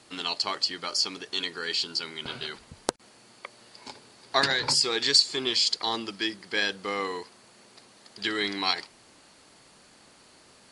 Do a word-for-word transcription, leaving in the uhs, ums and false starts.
and then I'll talk to you about some of the integrations I'm going to do. Alright, so I just finished on the Big Bad Bow doing my